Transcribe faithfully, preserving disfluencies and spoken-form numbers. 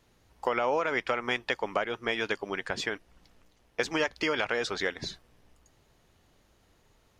Colabora habitualmente con varios medios de comunicación. Es muy activa en las redes sociales.